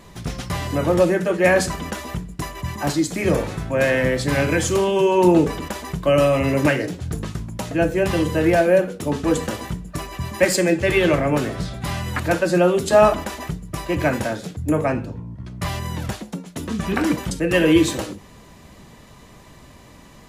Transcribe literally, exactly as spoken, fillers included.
Mejor concierto que has asistido, pues en el Resu con los Maiden. ¿Qué canción te gustaría haber compuesto? Pet Sematary de los Ramones. ¿Cantas en la ducha? ¿Qué cantas? No canto. Extendelo Jason.